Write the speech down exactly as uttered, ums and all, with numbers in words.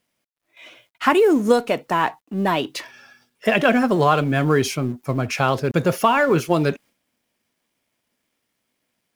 How do you look at that night? I don't have a lot of memories from, from my childhood, but the fire was one that